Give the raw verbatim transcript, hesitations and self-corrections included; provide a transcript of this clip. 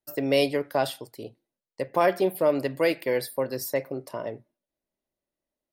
the major casualty, departing from the breakers for the second time.